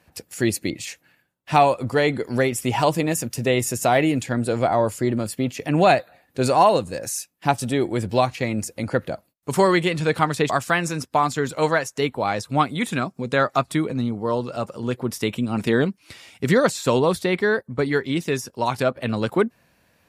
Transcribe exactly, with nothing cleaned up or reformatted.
free speech. How Greg rates the healthiness of today's society in terms of our freedom of speech, and what does all of this have to do with blockchains and crypto? Before we get into the conversation, our friends and sponsors over at Stakewise want you to know what they're up to in the world of liquid staking on Ethereum. If you're a solo staker, but your E T H is locked up in a liquid,